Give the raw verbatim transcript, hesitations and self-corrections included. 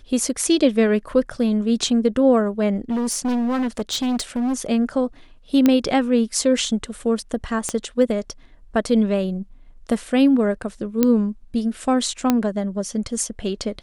He succeeded very quickly in reaching the door when, loosening one of the chains from his ankle, he made every exertion to force the passage with it, but in vain, the framework of the room being far stronger than was anticipated.